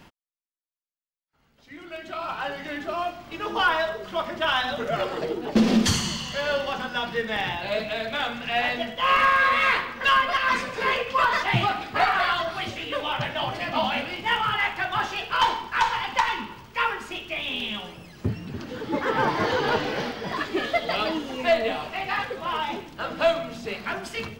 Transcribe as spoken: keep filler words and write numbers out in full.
See you later, alligator. In a while, crocodile. Oh, what a lovely man. Uh, uh, Mum, um... Ah! Not ice cream washing! Oh, wishing you are a naughty boy. Now I'll have to wash it. Oh, over again. Go and sit down. Well, there you are. I'm homesick. Homesick?